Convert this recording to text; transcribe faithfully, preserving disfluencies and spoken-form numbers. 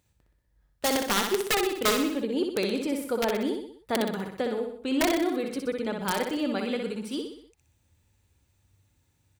తన పాకిస్తానీ ప్రేమికుడిని పెళ్లి చేసుకోవాలని తన భర్తను, పిల్లలను విడిచిపెట్టిన భారతీయ మహిళ గురించి